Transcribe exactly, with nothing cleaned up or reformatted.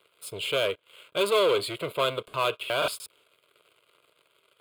and Shay. As always, you can find the podcast